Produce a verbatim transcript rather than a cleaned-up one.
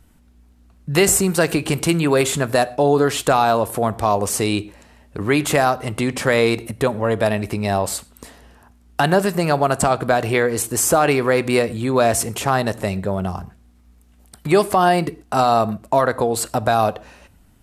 This seems like a continuation of that older style of foreign policy. Reach out and do trade and don't worry about anything else. Another thing I want to talk about here is the Saudi Arabia, U S, and China thing going on. You'll find um, articles about